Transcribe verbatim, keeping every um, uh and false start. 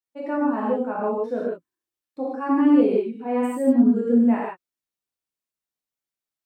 गावहा लकापआव थ्रोब। अखानायै बिफायासो मोनबोदोंदा।